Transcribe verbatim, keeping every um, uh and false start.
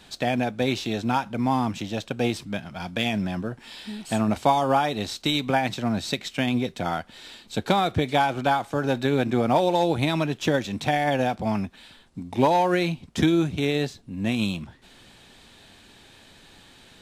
stand-up bass. She is not the mom. She's just a bass a band member. Yes. And on the far right is Steve Blanchard on a six-string guitar. So come up here, guys, without further ado, and do an old, old hymn of the church and tear it up on Glory to His Name.